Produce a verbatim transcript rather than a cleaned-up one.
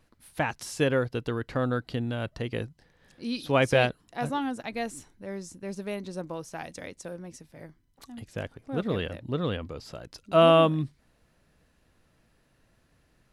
fat sitter that the returner can uh, take a you, swipe so at. As long as, I guess, there's there's advantages on both sides, right? So it makes it fair. Exactly. We're literally, okay on, literally on both sides. Um,